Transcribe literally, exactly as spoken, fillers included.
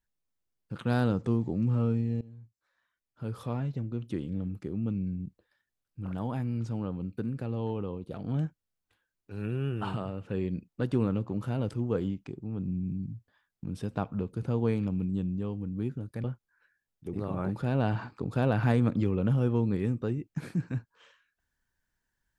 Thật ra là tôi cũng hơi hơi khoái trong cái chuyện là kiểu mình mình nấu ăn xong rồi mình tính calo đồ chổng á. Ừm, Ờ, thì nói chung là nó cũng khá là thú vị, kiểu mình mình sẽ tập được cái thói quen là mình nhìn vô mình biết là cái đó, đúng thì cũng rồi. cũng khá là cũng khá là hay, mặc dù là nó hơi vô nghĩa một tí.